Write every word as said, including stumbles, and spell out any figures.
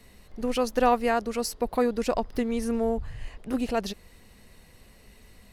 Dużo zdrowia, dużo spokoju, dużo optymizmu, długich lat życia.